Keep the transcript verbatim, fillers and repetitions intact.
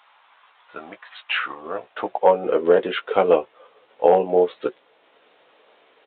The mixture took on a reddish color, almost a